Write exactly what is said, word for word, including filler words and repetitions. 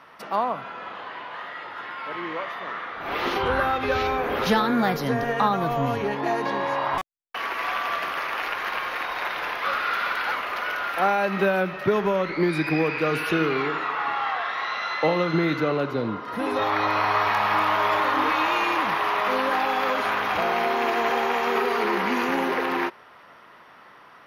Oh. What are you watching? John Legend, All of Me. And uh, Billboard Music Award goes to All of Me, John Legend.